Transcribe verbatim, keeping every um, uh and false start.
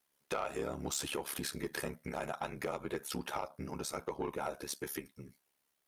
Daher muss sich auf diesen Getränken eine Angabe der Zutaten und des Alkoholgehaltes befinden.